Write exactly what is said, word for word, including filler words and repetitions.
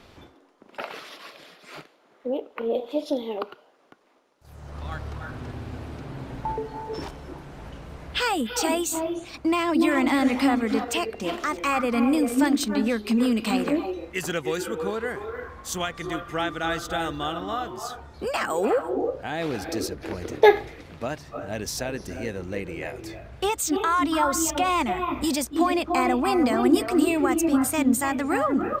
Het is een help. Hey, Chase. Now you're an undercover detective. I've added a new function to your communicator. Is it a voice recorder? So I can do private eye-style monologues? No. I was disappointed, but I decided to hear the lady out. It's an audio scanner. You just point it at a window and you can hear what's being said inside the room.